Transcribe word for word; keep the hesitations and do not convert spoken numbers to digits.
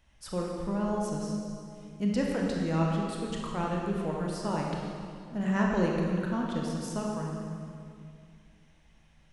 sort of paralysis, indifferent to the objects which crowded before her sight, and happily unconscious of suffering.